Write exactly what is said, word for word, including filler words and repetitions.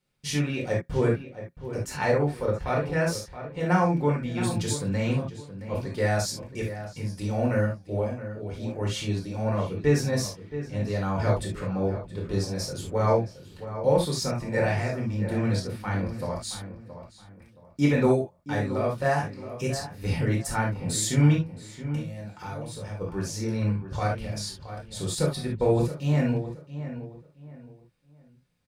Usually I put a title for the podcast, and now I'm going to be using just the name of the guest if he's the owner or, or he or she is the owner of the business, and then I'll help to promote the business as well. Also, something that I haven't been doing is the final thoughts. Even though I love that, it's very time consuming. And I also have a Brazilian podcast. So substitute both, and